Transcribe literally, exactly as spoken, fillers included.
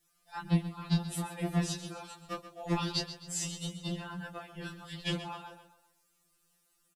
An den weiteren zwei Wissenschaftler beobachteten sie die Indianer bei ihrem Ritual.